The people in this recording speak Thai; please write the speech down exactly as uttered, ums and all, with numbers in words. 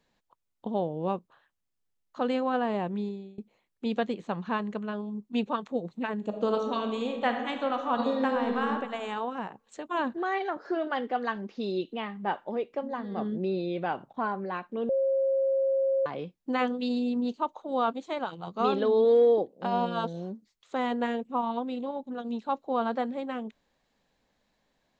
โอ้โหแบบเขาเรียกว่าอะไรอ่ะมีมีปฏิสัมพันธ์กำลังมีความผูกพันกับตัวละครนี้แต่ให้ตัวละครอืนี้ตายบ้าไปแล้ม วอ่ะใช่ป่ะไม่หรอกคือมันกำลังพีคไงแบบโอ้ยอืกำลังแบบมีมแบบความรักนู่นนางมีมีครอบครัวไม่ใช่เหรอแล้วก็มีลูกเอออืมแฟนนางท้องมีลูกกำลังมีครอบครัวแล้วดันให้นาง